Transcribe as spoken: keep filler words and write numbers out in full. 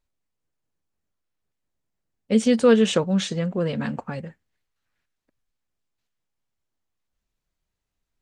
诶，其实做这手工时间过得也蛮快的。